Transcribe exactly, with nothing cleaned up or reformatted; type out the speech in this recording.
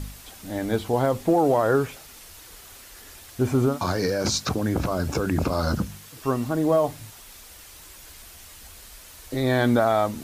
And this will have four wires. This is an I S twenty-five thirty-five from Honeywell. And um,